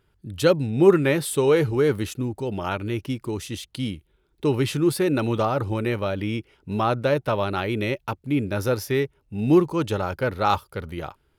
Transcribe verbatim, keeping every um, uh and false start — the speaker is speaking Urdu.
جب مُر نے سوئے ہوئے وشنو کو مارنے کی کوشش کی تو وشنو سے نمودار ہونے والی مادۂ توانائی نے اپنی نظر سے مُر کو جلا کر راکھ کر دیا۔